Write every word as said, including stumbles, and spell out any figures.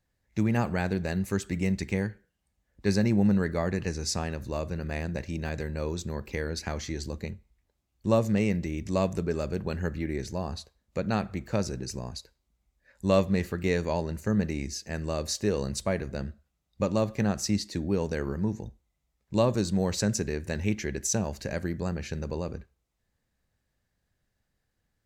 Do we not rather then first begin to care? Does any woman regard it as a sign of love in a man that he neither knows nor cares how she is looking? Love may indeed love the beloved when her beauty is lost, but not because it is lost. Love may forgive all infirmities, and love still in spite of them, but love cannot cease to will their removal. Love is more sensitive than hatred itself to every blemish in the beloved.